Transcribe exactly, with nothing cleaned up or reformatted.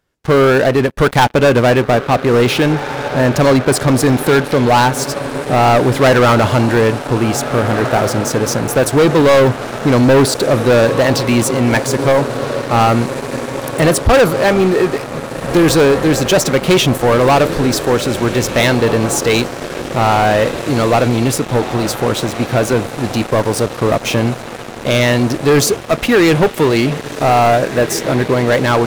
per, I did it per capita divided by population, and Tamaulipas comes in third from last uh, with right around one hundred police per one hundred thousand citizens. That's way below, you know, most of the, the entities in Mexico. Um, and it's part of, I mean, it, there's a, there's a justification for it. A lot of police forces were disbanded in the state, uh, you know, a lot of municipal police forces because of the deep levels of corruption. And there's a period, hopefully, uh, that's undergoing right now,